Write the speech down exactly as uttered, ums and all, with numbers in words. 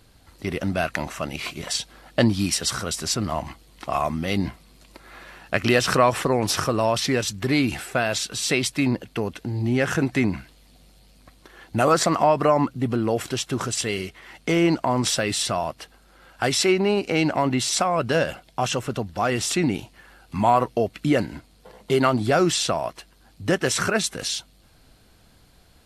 deur die inwerking van die Gees, in Jesus Christus se naam. Amen. Ek lees graag vir ons Galasiërs drie, vers sestien tot negentien. Nou is aan Abraham die beloftes toegesê, en aan sy saad. Hy sê nie, en aan die saade, asof het op baie sien nie, maar op een, en aan jou saad, dit is Christus.